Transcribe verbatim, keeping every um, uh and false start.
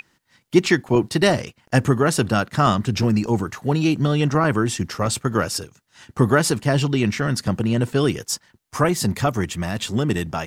Get your quote today at Progressive dot com to join the over twenty-eight million drivers who trust Progressive. Progressive Casualty Insurance Company and Affiliates. Price and coverage match limited by